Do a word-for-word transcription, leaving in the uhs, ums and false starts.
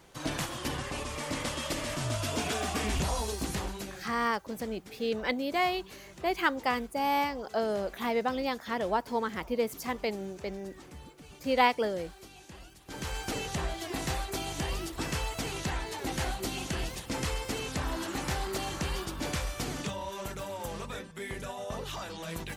ค่ะคุณสนิทพิมพ์อันนี้ได้ได้ทำการแจ้งเอ่อใครไปบ้างหรือยังคะหรือว่าโทรมาหาที่ reception เป็นเป็นที่แรกเลย